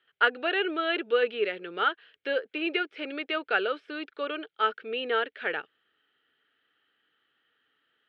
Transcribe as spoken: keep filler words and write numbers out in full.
اکبرن مٲرۍ بٲغی رہنما تہٕ تہنٛدٮ۪و ژھنمٕتٮ۪و کلو سۭتۍ کوٚرُن اکھ مینار کھڑا۔